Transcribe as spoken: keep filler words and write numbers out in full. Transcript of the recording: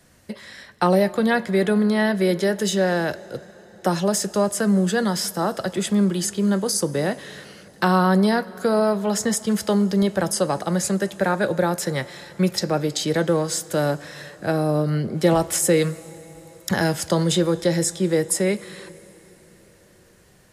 Ale jako nějak vědomně vědět, že tahle situace může nastat, ať už mým blízkým nebo sobě, a nějak vlastně s tím v tom dni pracovat. A myslím teď právě obráceně. Mít třeba větší radost, dělat si v tom životě hezký věci